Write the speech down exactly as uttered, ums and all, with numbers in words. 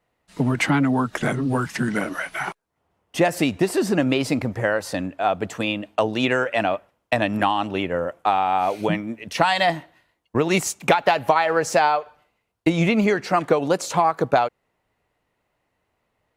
But we're trying to work that work through that right now. Jesse, this is an amazing comparison uh, between a leader and a and a non-leader. Uh, when China released, got that virus out, you didn't hear Trump go, let's talk about